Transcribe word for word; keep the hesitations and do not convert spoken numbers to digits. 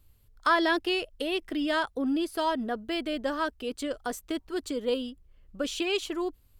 हालां के एह् क्रिया उन्नी सौ नब्बै दे द्हाके च अस्तित्व च रेही, बशेश रूप